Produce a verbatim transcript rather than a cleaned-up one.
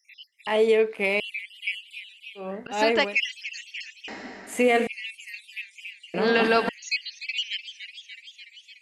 Ay, ok. Ay, Resulta bueno. que Sí, al ¿no? lo, lo